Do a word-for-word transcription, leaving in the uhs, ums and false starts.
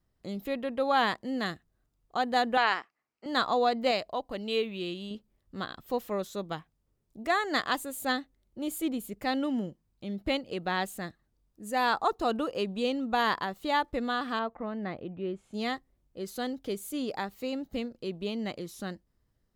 mfe dodow a na ɔda do a na ɔwɔ dɛ ɔkɔ n'awieyi ma foforo so ba. Ghana asesa ne cedi sika no mu mpɛn ebaasa. Dza ɔtɔ do ebien ba a afe apem ahaakron na aduosia esuon kesii afe mpem ebien na esuon.